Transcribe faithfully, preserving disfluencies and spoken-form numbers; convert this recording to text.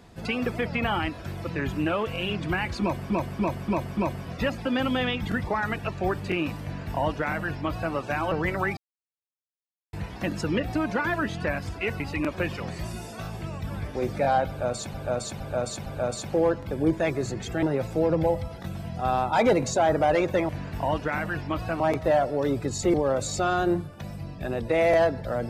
fifteen to fifty-nine, but there's no age maximum. Just the minimum age requirement of fourteen. All drivers must have a valid arena race and submit to a driver's test if racing officials. We've got a, a, a, a sport that we think is extremely affordable. Uh, I get excited about anything all drivers must have like that, where you can see where a son and a dad or a